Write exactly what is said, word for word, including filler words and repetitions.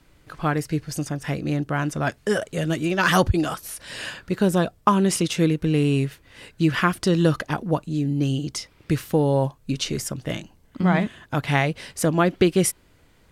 Parties, people sometimes hate me, and brands are like, ugh, you're not, you're not helping us. Because I honestly, truly believe you have to look at what you need before you choose something. Right. Okay. So my biggest